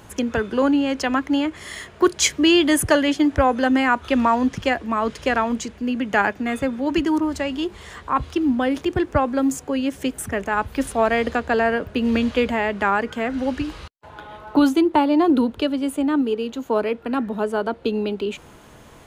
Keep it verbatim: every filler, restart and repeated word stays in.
Skin पर glow नहीं है, चमक नहीं है, कुछ भी डिस्कलरेशन प्रॉब्लम है आपके माउथ के माउथ के अराउंड जितनी भी डार्कनेस है वो भी दूर हो जाएगी। आपकी मल्टीपल प्रॉब्लम्स को ये फिक्स करता है। आपके फॉरहेड का कलर पिगमेंटेड है, डार्क है, वो भी। कुछ दिन पहले ना धूप के वजह से ना मेरे जो फॉरहेड पर ना बहुत ज़्यादा पिगमेंटेशन